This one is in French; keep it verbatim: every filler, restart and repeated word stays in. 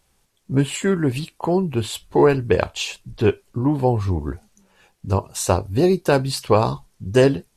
Monsieur le vicomte de Spoelberch de Louvenjoul, dans sa véritable histoire, del.